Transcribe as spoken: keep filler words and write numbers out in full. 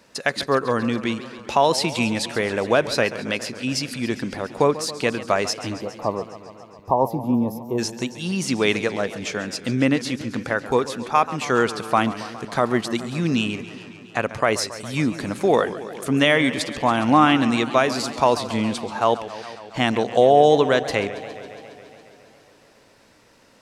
Expert or a newbie, Policy Genius created a website that makes it easy for you to compare quotes, get advice, and get coverage. Policy Genius is the easy way to get life insurance. In minutes, you can compare quotes from top insurers to find the coverage that you need at a price you can afford. From there, you just apply online, and the advisors of Policy Genius will help handle all the red tape